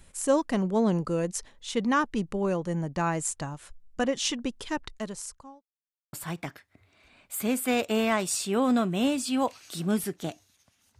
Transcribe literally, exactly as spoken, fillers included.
Silk and woolen goods should not be boiled in the dyed stuff, but it should be kept at a scald. 採択。生成 エーアイ 使用の明示を義務付け。